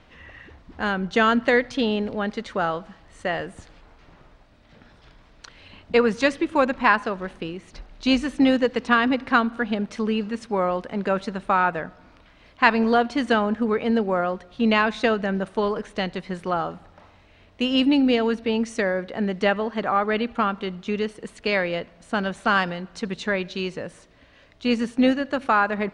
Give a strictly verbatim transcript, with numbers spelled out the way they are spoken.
Um, John thirteen, one to twelve says, "It was just before the Passover feast. Jesus knew that the time had come for him to leave this world and go to the Father. Having loved his own who were in the world, he now showed them the full extent of his love. The evening meal was being served, and the devil had already prompted Judas Iscariot, son of Simon, to betray Jesus. Jesus knew that the Father had